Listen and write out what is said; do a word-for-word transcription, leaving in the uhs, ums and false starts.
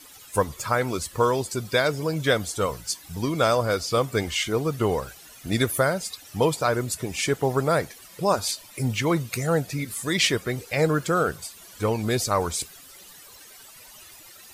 From timeless pearls to dazzling gemstones, Blue Nile has something she'll adore. Need it fast? Most items can ship overnight. Plus, enjoy guaranteed free shipping and returns. Don't miss our